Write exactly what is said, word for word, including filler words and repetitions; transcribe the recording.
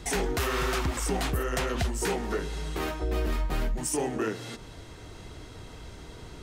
Muzombe, Muzombe, Muzombe.